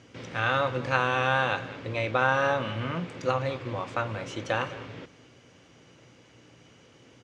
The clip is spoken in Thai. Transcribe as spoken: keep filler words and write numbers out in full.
อ้าวคุณทาเป็นไงบ้างหืมเล่าให้คุณหมอฟังหน่อยสิจ๊ะ